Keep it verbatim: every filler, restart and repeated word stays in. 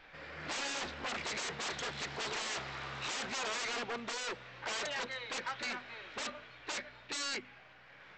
হাজির হয়ে গেল বন্ধু। প্রত্যেকটি প্রত্যেকটি